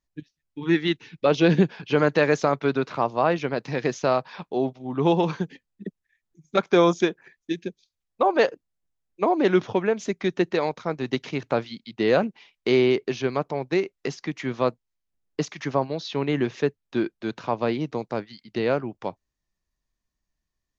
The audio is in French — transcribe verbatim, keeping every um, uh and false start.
Oui, vite. Bah, je, je m'intéresse à un peu de travail, je m'intéresse à- au boulot. Exactement. c'est- c'est- Non, mais Non, mais le problème, c'est que tu étais en train de décrire ta vie idéale et je m'attendais, est-ce que tu vas, est-ce que tu vas mentionner le fait de, de travailler dans ta vie idéale ou pas?